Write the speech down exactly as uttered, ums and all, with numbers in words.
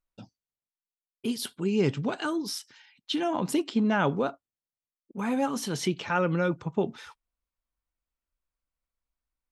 It's weird. What else? Do you know what I'm thinking now? What? Where else did I see Kylie Minogue pop up?